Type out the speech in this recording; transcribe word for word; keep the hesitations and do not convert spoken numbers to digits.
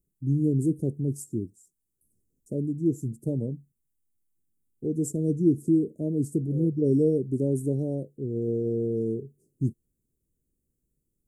dünyamıza katmak istiyoruz. Sen de diyorsun ki tamam. O da sana diyor ki ama işte bunu Evet. böyle biraz daha e,